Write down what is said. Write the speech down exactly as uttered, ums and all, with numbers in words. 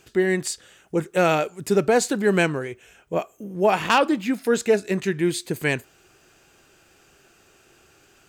experience with, uh, to the best of your memory, what, how did you first get introduced to fan?